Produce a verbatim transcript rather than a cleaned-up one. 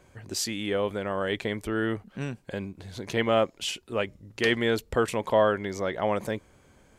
the C E O of the N R A came through mm. and came up, sh- like gave me his personal card, and he's like, I want to thank